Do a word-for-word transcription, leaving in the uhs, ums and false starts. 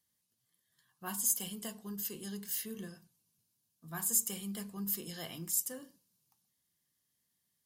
Was ist der Hintergrund für Ihre Gefühle? Was ist der Hintergrund für Ihre Ängste?